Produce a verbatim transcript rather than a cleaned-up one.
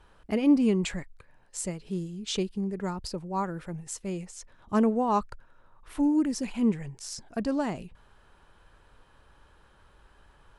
"An Indian trick," said he, shaking the drops of water from his face. "On a walk, food is a hindrance, a delay."